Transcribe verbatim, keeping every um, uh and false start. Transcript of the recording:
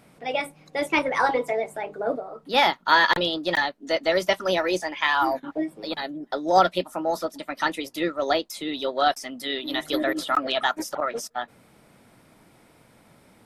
But I guess those kinds of elements are just like global. Yeah, I, I mean, you know, th- there is definitely a reason how, you know, a lot of people from all sorts of different countries do relate to your works and do, you know, feel very strongly about the stories. So.